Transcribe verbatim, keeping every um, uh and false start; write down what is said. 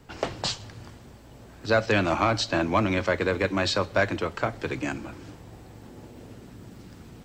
I was out there in the hard stand wondering if I could ever get myself back into a cockpit again, but